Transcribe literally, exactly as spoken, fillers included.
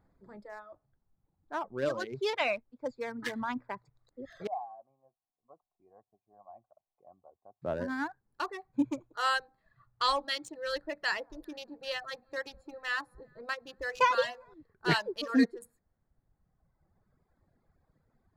point out. Not really. You look cuter because you're your Minecraft kid. Yeah, I mean, it looks cuter because you're a Minecraft skin, but that's about uh-huh. it. Okay. um, I'll mention really quick that I think you need to be at like thirty-two mass. It might be thirty-five um, in order to